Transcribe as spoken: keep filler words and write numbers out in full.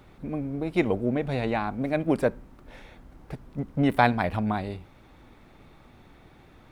มึงไม่คิดว่ากูไม่พยายามไม่งั้นกูจะมีแฟนใหม่ทำไม